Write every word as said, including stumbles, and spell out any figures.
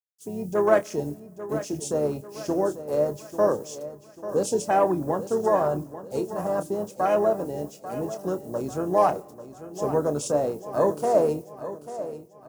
feed direction, it should say short edge first. This is how we want to run eight and a half inch by eleven inch image clip laser light. So we're going to say, okay, okay,